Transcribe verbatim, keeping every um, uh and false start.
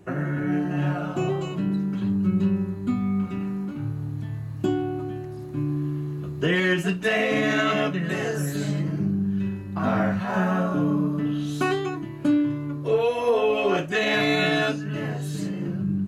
There's a dampness in our house. Oh, a dampness in